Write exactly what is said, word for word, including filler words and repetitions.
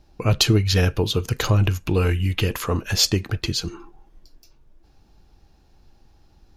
are two examples of the kind of blur you get from astigmatism.